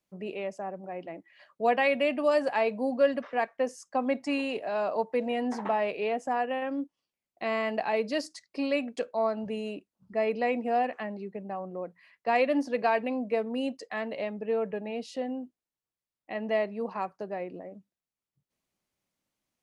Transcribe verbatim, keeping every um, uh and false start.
the A S R M guideline. What I did was I Googled practice committee uh, opinions by A S R M, and I just clicked on the guideline here, and you can download guidance regarding gamete and embryo donation, and there you have the guideline.